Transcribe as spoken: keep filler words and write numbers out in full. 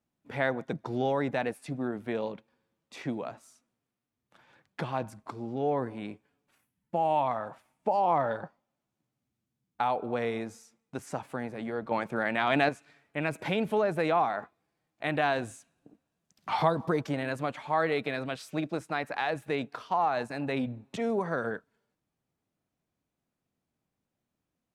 paired with the glory that is to be revealed to us. God's glory far, far outweighs the sufferings that you're going through right now. And as and as painful as they are, and as heartbreaking and as much heartache and as much sleepless nights as they cause, and they do hurt,